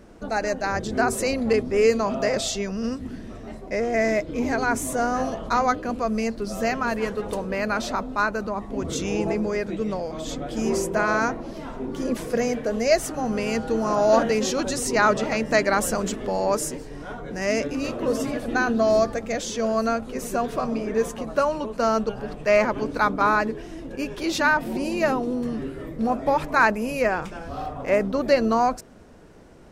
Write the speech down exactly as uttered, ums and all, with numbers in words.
Solidariedade da C N B B Nordeste um, é, em relação ao acampamento Zé Maria do Tomé, na Chapada do Apodi, em Limoeiro do Norte, que está, que enfrenta nesse momento uma ordem judicial de reintegração de posse, né? E inclusive na nota questiona que são famílias que estão lutando por terra, por trabalho, e que já havia um, uma portaria é, do DENOX